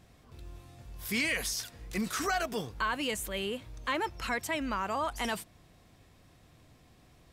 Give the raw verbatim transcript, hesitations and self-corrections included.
Fierce! Incredible! Obviously. I'm a part-time model and a